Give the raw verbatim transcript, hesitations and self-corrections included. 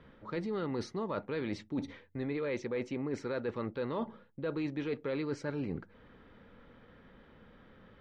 Уходя, мы снова отправились в путь, намереваясь обойти мыс Ра-де-Фонтено, дабы избежать пролива Сарлинг.